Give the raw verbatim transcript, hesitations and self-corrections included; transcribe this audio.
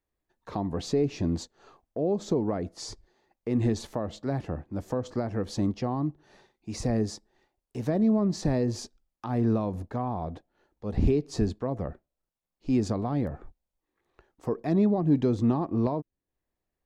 Conversations also writes in his first letter, in the first letter of Saint John, he says, if anyone says, I love God, but hates his brother, he is a liar. For anyone who does not love